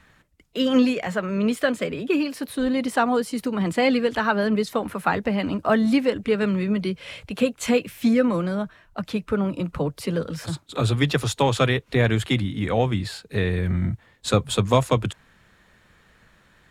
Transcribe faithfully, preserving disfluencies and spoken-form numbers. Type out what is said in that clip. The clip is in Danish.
egentlig, altså ministeren sagde det ikke helt så tydeligt i samrådet sidste uge, men han sagde alligevel, der har været en vis form for fejlbehandling, og alligevel bliver man ved med det. Det kan ikke tage fire måneder at kigge på nogle importtilladelser. Og så vidt jeg forstår, så er det, det har det jo sket i, i årevis. Øhm, så, så hvorfor